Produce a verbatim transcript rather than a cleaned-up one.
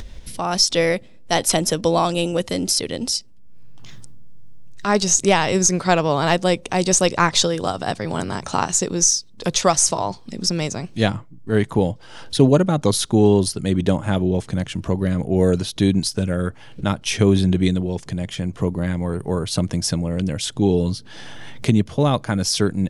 foster that sense of belonging within students? I just, yeah, it was incredible. And I'd like, I just like actually love everyone in that class. It was a trust fall. It was amazing. Yeah, very cool. So what about those schools that maybe don't have a Wolf Connection program, or the students that are not chosen to be in the Wolf Connection program or, or something similar in their schools? Can you pull out kind of certain